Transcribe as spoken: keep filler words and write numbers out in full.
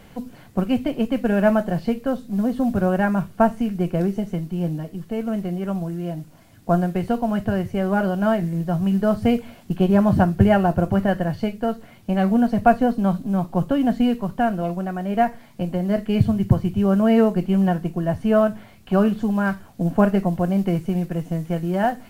Porque este, este programa Trayectos no es un programa fácil de que a veces se entienda, y ustedes lo entendieron muy bien. Cuando empezó, como esto decía Eduardo, ¿no?, en el dos mil doce, y queríamos ampliar la propuesta de Trayectos, en algunos espacios nos, nos costó y nos sigue costando de alguna manera entender que es un dispositivo nuevo, que tiene una articulación, que hoy suma un fuerte componente de semipresencialidad